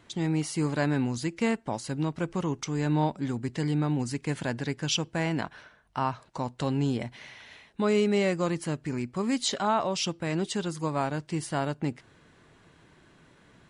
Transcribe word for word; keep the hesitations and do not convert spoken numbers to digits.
Emisiju Vreme muzike posebno preporučujemo ljubiteljima muzike Frederika Chopina, a ko to nije. Moje ime je Gorica Pilipović, a o Chopinu će razgovarati saradnik